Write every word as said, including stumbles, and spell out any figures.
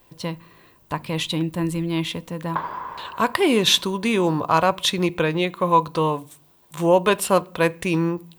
také ešte intenzívnejšie teda. Aké je štúdium arabčiny pre niekoho, kto vôbec sa predtým